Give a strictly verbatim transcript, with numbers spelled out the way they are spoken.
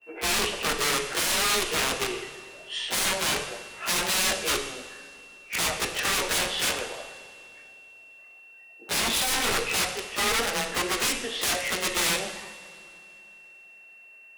Most of the girls are the song of Hannah in chapter two, verse seven. Verse seven of chapter two, and I'm going to read the section again.